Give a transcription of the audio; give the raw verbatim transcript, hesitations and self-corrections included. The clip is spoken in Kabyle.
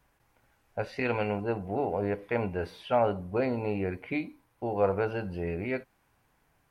Asirem n udabbu yeqqim-d ass-a deg wayen yerki uɣerbaz azzayri akk.